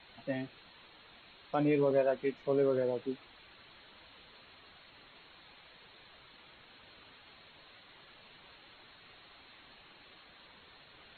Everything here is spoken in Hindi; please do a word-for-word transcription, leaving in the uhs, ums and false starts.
खाते हैं, पनीर वगैरह की, छोले वगैरह की।